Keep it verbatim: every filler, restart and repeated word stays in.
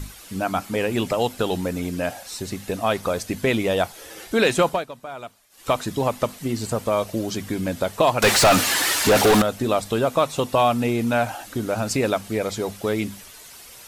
nämä meidän iltaottelumme, niin se sitten aikaisti peliä ja yleisö on paikan päällä kaksituhattaviisisataakuusikymmentäkahdeksan ja kun tilastoja katsotaan, niin kyllähän siellä vierasjoukkueen